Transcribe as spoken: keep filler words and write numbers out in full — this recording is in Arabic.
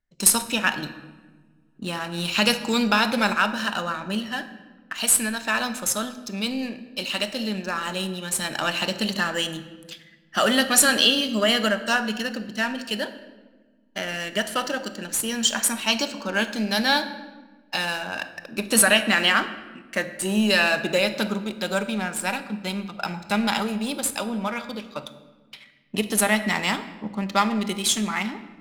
تصفي عقلي. يعني حاجة تكون بعد ما ألعبها أو أعملها أحس إن أنا فعلا فصلت من الحاجات اللي مزعلاني مثلا أو الحاجات اللي تعباني. هقول لك مثلا إيه هواية جربتها قبل كده كانت بتعمل كده. آه، جت فترة كنت نفسيا مش أحسن حاجة فقررت إن أنا آه، جبت زرعة نعناع. كانت دي آه، بدايات تجربي تجاربي مع الزرع. كنت دايما ببقى مهتمة قوي بيه بس أول مرة أخد الخطوة. جبت زرعة نعناع وكنت بعمل مديتيشن معاها.